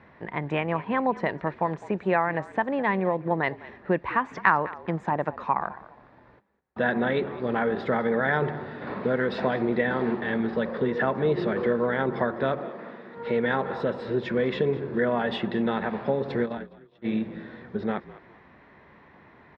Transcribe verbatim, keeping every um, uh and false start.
and Daniel Hamilton performed C P R on a seventy-nine-year-old woman who had passed out inside of a car. That night, when I was driving around, motorist flagged me down and was like, please help me. So I drove around, parked up, came out, assessed the situation, realized she did not have a pulse, realized she was not